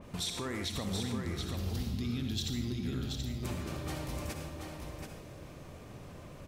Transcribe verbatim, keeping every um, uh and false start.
Sprays from Sprays from the industry leader.